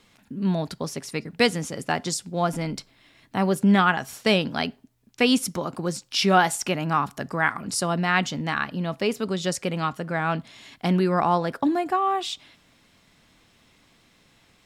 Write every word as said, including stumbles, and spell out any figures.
multiple six-figure businesses. That just wasn't, that was not a thing. Like Facebook was just getting off the ground. So imagine that, you know, Facebook was just getting off the ground and we were all like, oh my gosh,